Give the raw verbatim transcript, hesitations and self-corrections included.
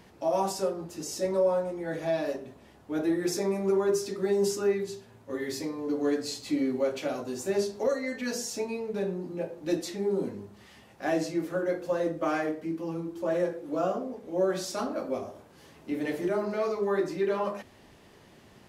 awesome to sing along in your head, whether you're singing the words to Greensleeves, or you're singing the words to What Child Is This, or you're just singing the, the tune as you've heard it played by people who play it well or sung it well. Even if you don't know the words, you don't